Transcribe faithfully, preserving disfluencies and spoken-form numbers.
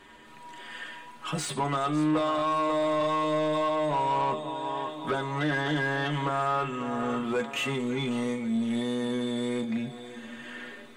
Hasbunallah ve ni'mel vekil.